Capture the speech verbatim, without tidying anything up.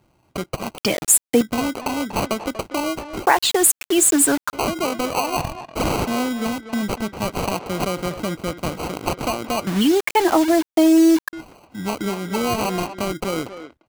detectives. They bought all of the twelve precious pieces of cargo. You can overthink what you'll read on the third page.